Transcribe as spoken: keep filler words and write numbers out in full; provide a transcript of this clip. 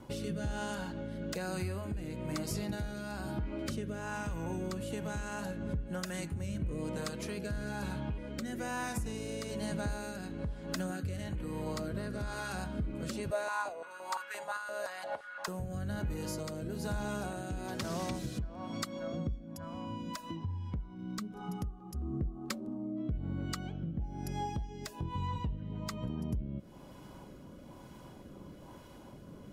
Shiba, girl, you make me sinner. Shiba, oh Shiba, no make me pull the trigger. Never say never, no I can do whatever. For Shiba, oh be mine, don't wanna be so loser, no.